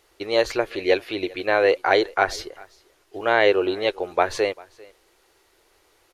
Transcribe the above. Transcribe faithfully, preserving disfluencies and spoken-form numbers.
Esta aerolínea es la filial filipina de AirAsia, una aerolínea con base en Filipinas.